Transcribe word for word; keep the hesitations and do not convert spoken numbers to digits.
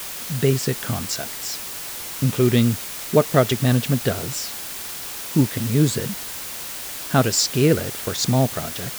basic concepts, including what project management does, who can use it, how to scale it for small projects,